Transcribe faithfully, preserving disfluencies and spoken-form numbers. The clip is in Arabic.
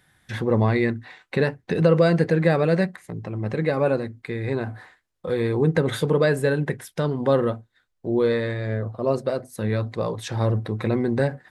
خبرة معين كده، تقدر بقى انت ترجع بلدك. فانت لما ترجع بلدك هنا، آه، وانت بالخبرة بقى الزيادة اللي انت كسبتها من بره، وخلاص بقى اتصيدت بقى واتشهرت وكلام من ده،